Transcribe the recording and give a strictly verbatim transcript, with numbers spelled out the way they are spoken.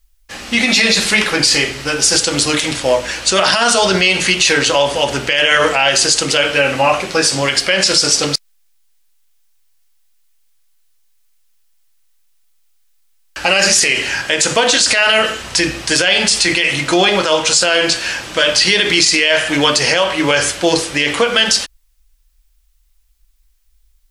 You can change the frequency that the system is looking for. So it has all the main features of, of the better uh, systems out there in the marketplace, the more expensive systems. And as I say, it's a budget scanner to, designed to get you going with ultrasound, but here at B C F we want to help you with both the equipment